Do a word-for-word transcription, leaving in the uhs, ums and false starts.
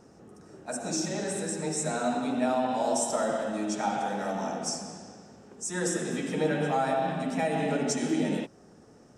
As cliche as this may sound, we now all start a new chapter in our lives. Seriously, if you commit a crime, you can't even go to juvie anymore.